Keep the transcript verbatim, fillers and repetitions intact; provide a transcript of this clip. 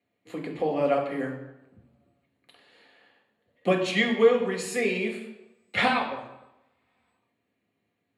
If we could pull that up here. But you will receive power